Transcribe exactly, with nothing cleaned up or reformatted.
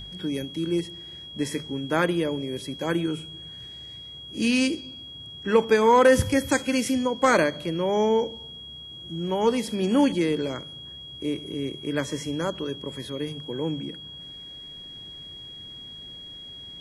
estudiantiles de secundaria, universitarios. Y lo peor es que esta crisis no para, que no, no disminuye la, eh, eh, el asesinato de profesores en Colombia.